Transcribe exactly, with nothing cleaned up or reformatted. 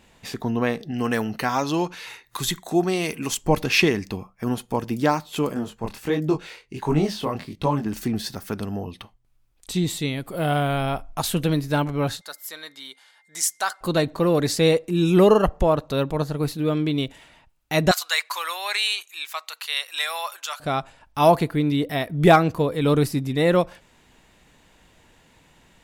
Secondo me non è un caso, così come lo sport scelto, è uno sport di ghiaccio, è uno sport freddo e con esso anche i toni del film si raffreddano molto. Sì, sì, uh, assolutamente danno proprio la situazione di distacco dai colori. Se il loro rapporto, il rapporto tra questi due bambini è dato dai colori, il fatto che Leo gioca a hockey, quindi è bianco e loro vestiti di nero,